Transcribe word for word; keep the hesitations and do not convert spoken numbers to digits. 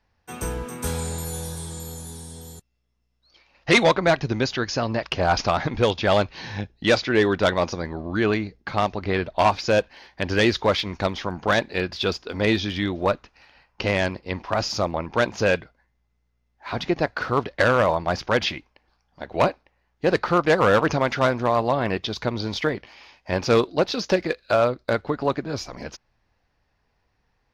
Hey, welcome back to the Mister Excel Netcast. I'm Bill Jelen. Yesterday we were talking about something really complicated, offset, and today's question comes from Brent. It just amazes you what can impress someone. Brent said, how'd you get that curved arrow on my spreadsheet? Like, what? Yeah, the curved arrow. Every time I try and draw a line, it just comes in straight. And so let's just take a, a, a quick look at this. I mean, it's